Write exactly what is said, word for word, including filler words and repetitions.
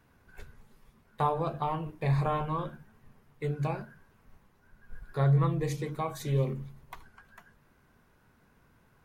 Tower on Teheranno in the Gangnam district of Seoul.